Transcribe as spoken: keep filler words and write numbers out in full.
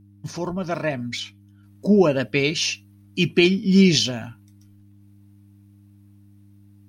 En forma de rems, cua de peix i pell llisa.